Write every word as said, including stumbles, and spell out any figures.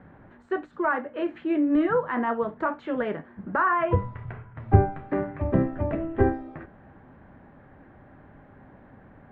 Subscribe if you're new, and I will talk to you later. Bye.